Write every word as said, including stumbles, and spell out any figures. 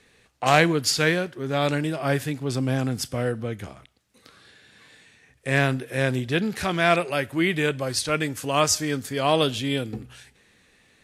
I would say it without any, I think was a man inspired by God. And and he didn't come at it like we did by studying philosophy and theology and